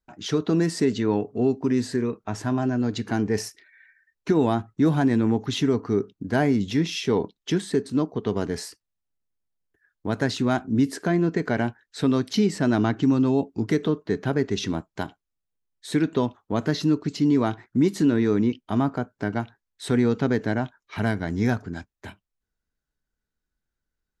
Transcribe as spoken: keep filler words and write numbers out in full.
ショートメッセージをお送りする朝マナの時間です。今日はヨハネの黙示録だいじゅっ章じゅっ節の言葉です。私は御使いの手からその小さな巻物を受け取って食べてしまった。すると私の口には蜜のように甘かったが、それを食べたら腹が苦くなった。